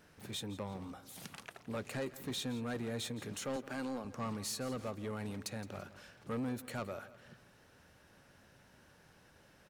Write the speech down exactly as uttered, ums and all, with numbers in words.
Fission bomb. Locate fission radiation control panel on primary cell above uranium tamper. Remove cover.